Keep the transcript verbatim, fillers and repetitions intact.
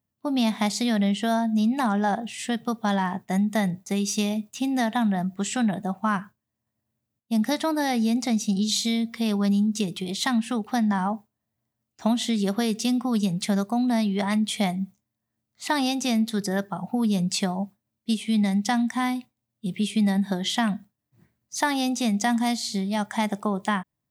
不免还是有人说您老了，睡不饱啦等等这一些听得让人不顺耳的话。眼科中的眼整形医师可以为您解决上述困扰，同时也会兼顾眼球的功能与安全。上眼睑主责保护眼球，必须能张开，也必须能合上。上眼睑张开时要开得够大，